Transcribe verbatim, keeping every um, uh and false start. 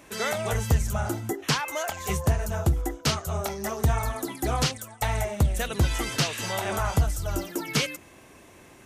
Girl, what is this, mom? How much? Is that enough? Uh-uh, no, y'all don't ask. Tell them the truth, though, come on. Am I a hustler?